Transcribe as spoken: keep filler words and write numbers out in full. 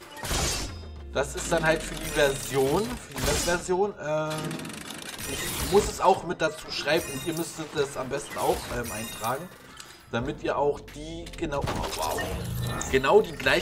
Das ist dann halt für die Version, für die Webversion. Ähm, ich muss es auch mit dazu schreiben und ihr müsstet das am besten auch ähm, eintragen, damit ihr auch die genau, oh, wow, genau die gleiche